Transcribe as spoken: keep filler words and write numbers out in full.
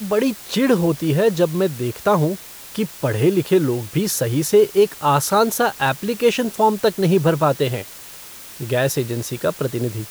बड़ी चिढ़ होती है जब मैं देखता हूँ कि पढ़े लिखे लोग भी सही से एक आसान सा एप्लीकेशन फ़ॉर्म तक नहीं भर पाते हैं। गैस एजेंसी का प्रतिनिधि